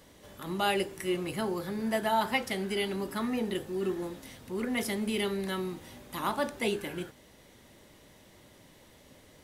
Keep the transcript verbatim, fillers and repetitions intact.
அம்பாளுக்கு மிக உகந்ததாக சந்திரன் முகம் என்று கூறுவோம். பூர்ண சந்திரம் நம் தாபத்தை தணி